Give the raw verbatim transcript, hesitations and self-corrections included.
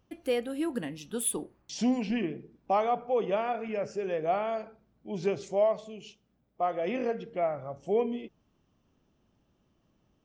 P T do Rio Grande do Sul. Surge para apoiar e acelerar os esforços para erradicar a fome